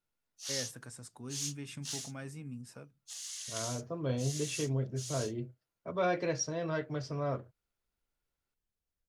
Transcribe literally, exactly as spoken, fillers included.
festa, com essas coisas, e investir um pouco mais em mim, sabe? Ah, eu também deixei muito disso aí. Acaba vai crescendo, vai começando a